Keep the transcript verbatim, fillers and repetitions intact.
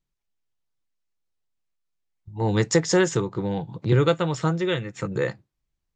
もうめちゃくちゃですよ、僕も。夜型もさんじぐらいに寝てたんで。